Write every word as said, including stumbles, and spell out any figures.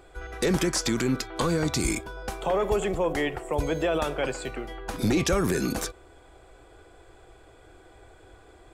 M Tech student I I T. Thorough coaching for GATE from Vidya Alankar Institute. Meet Arvind.